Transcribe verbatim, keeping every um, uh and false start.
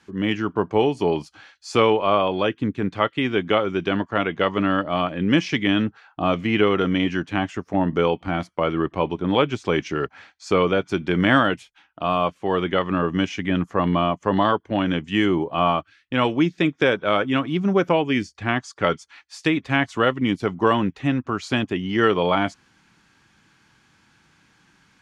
major proposals. So, uh, like in Kentucky, the go- the Democratic governor uh, in Michigan uh, vetoed a major tax reform bill passed by the Republican legislature. So that's a demerit uh, for the governor of Michigan from uh, from our point of view. Uh, you know, we think that uh, you know, even with all these tax cuts, state tax revenues have grown ten percent a year the last